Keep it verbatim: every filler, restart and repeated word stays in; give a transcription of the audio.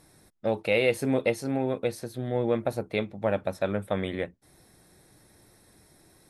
Ok, ese es muy, ese es muy, ese es un muy buen pasatiempo para pasarlo en familia.